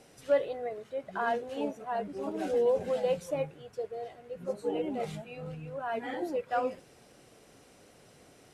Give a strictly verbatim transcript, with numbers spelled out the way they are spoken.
Were invented, armies had to throw bullets at each other, and if a bullet touched you, you had to sit out